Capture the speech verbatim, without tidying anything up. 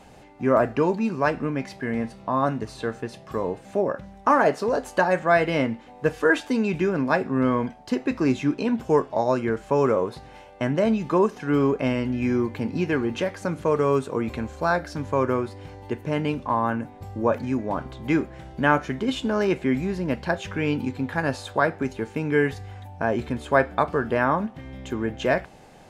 your Adobe Lightroom experience on the Surface Pro four. Alright, so let's dive right in. The first thing you do in Lightroom typically is you import all your photos, and then you go through and you can either reject some photos or you can flag some photos depending on what you want to do. Now traditionally, if you're using a touchscreen, you can kind of swipe with your fingers. Uh, you can swipe up or down to reject.